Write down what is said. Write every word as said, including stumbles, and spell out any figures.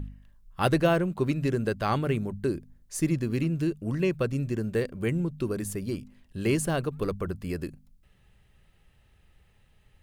அதுகாறும் குவிந்திருந்த தாமரை மொட்டு சிறிது விரிந்து உள்ளே பதிந்திருந்த வெண்முத்து வரிசையை இலேசாகப் புலப்படுத்தியது.